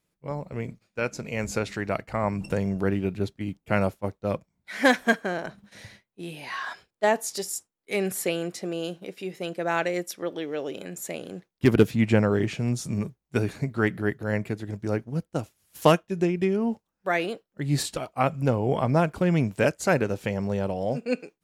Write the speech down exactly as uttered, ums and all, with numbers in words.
Well, I mean, that's an Ancestry dot com thing ready to just be kind of fucked up. Yeah, that's just insane to me. If you think about it, it's really, really insane. Give it a few generations and the great great grandkids are going to be like, what the fuck did they do? Right. Are you st- uh, no, I'm not claiming that side of the family at all.